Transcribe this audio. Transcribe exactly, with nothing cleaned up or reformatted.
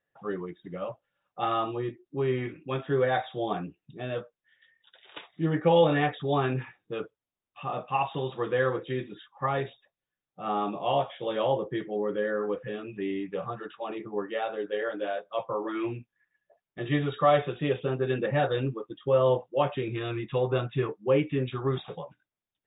three weeks ago, um, we we went through Acts one, and if you recall in Acts one, the apostles were there with Jesus Christ. Um, all, actually, all the people were there with him, the, the one hundred twenty who were gathered there in that upper room. And Jesus Christ, as he ascended into heaven with the twelve watching him, he told them to wait in Jerusalem.